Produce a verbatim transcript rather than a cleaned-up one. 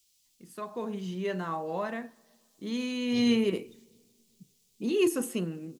e só corrigia na hora. E, e isso, assim,